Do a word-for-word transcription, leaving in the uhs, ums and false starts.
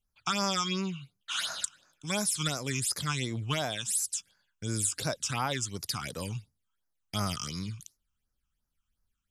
Um, last but not least, Kanye West has cut ties with Tidal. Um,